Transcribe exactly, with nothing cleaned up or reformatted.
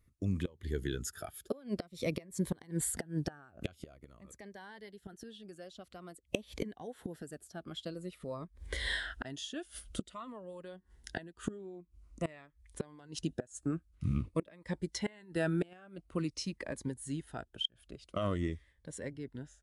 unglaublicher Willenskraft. Und darf ich ergänzen, von einem Skandal. Ach ja, genau. Ein Skandal, der die französische Gesellschaft damals echt in Aufruhr versetzt hat. Man stelle sich vor, ein Schiff, total marode, eine Crew, naja, sagen wir mal, nicht die besten. Hm. Und ein Kapitän, der mehr mit Politik als mit Seefahrt beschäftigt war. Oh je. Das Ergebnis.